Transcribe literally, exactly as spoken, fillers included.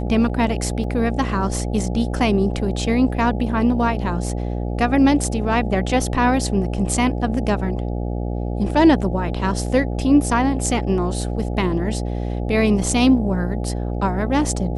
Democratic Speaker of the House, is declaiming to a cheering crowd behind the White House, "Governments derive their just powers from the consent of the governed." In front of the White House, thirteen silent sentinels with banners bearing the same words are arrested.